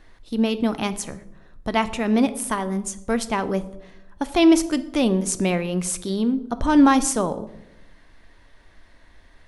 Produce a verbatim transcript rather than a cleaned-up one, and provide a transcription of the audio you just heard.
He made no answer, but after a minute's silence burst out with, "A famous good thing, this marrying scheme, upon my soul!"